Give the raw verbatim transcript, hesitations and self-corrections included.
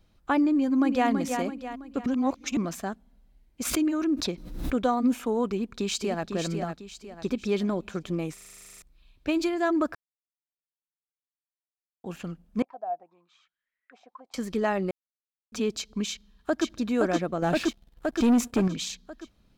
Annem yanıma gelmese, öbürünü okşamasa, istemiyorum ki, dudağının soğuğu deyip geçti yanaklarımdan. Gidip yerine oturdu neyse. Pencereden bakıp uzun, ne kadar da geniş, ışıklı çizgilerle diye çıkmış, akıp gidiyor akıp, arabalar, akıp, akıp, deniz dinmiş.